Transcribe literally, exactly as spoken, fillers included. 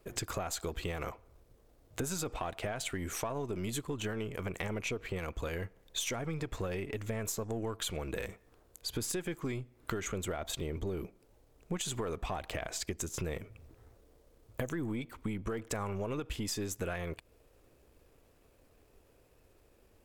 It's a classical piano. This is a podcast where you follow the musical journey of an amateur piano player striving to play advanced level works one day, specifically Gershwin's Rhapsody in Blue, which is where the podcast gets its name. Every week, we break down one of the pieces that I encounter